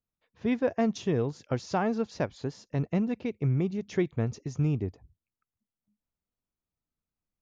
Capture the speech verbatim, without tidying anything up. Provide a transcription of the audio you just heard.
Fever and chills are signs of sepsis and indicate immediate treatment is needed.